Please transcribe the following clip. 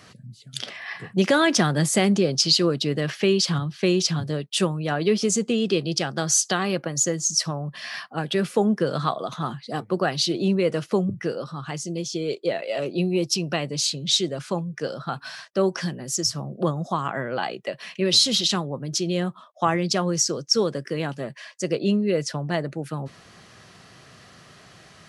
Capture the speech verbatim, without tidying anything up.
你刚刚讲的三点其实我觉得非常非常的重要，尤其是第一点你讲到 style 本身是从呃就风格好了哈，呃不管是音乐的风格哈，还是那些呃音乐敬拜的形式的风格哈，都可能是从文化而来的。因为事实上我们今天华人教会所做的各样的这个音乐崇拜的部分，